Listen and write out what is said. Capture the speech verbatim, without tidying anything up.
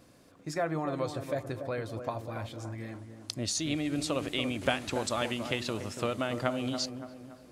He's got to be one of the most effective players with pop flashes in the game. And you see him even sort of aiming back towards Ivy in case of the third man coming. He's